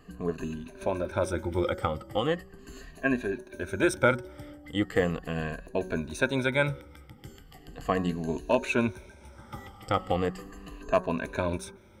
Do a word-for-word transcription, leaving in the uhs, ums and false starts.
with the phone that has a Google account on it. And if it, if it is paired, you can uh, open the settings again, find the Google option, tap on it, tap on accounts,